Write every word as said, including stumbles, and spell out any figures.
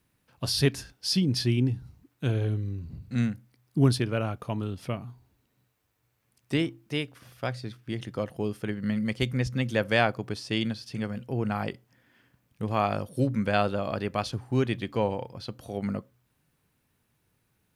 at sætte sin scene, øhm, mm. uanset hvad der er kommet før. Det, det er faktisk virkelig godt råd, for det, man, man kan ikke næsten ikke lade være at gå på scenen, og så tænker man, åh oh, nej, nu har Ruben været der, og det er bare så hurtigt, det går, og så prøver man at